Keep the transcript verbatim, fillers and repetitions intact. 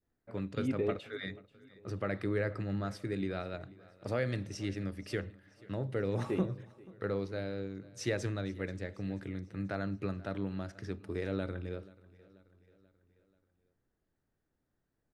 con toda Sí, esta de parte hecho. de, o sea, para que hubiera como más fidelidad a, o sea, obviamente sigue siendo ficción, ¿no? Pero, Sí, pero, o sea, sí hace una diferencia, como que lo intentaran plantar lo más que se pudiera a la realidad.